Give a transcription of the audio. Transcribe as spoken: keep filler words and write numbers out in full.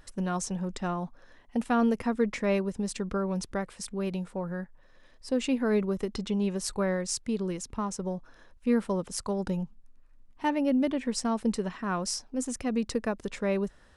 to the Nelson Hotel and found the covered tray with Mister Berwin's breakfast waiting for her, so she hurried with it to Geneva Square as speedily as possible, fearful of a scolding. Having admitted herself into the house, Missus Kebby took up the tray with